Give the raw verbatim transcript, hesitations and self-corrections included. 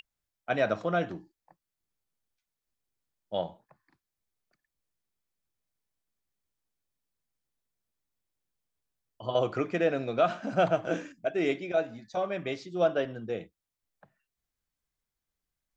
아니야, 나 호날두. 어. 어, 그렇게 되는 건가? 나도 얘기가 처음에 메시 좋아한다 했는데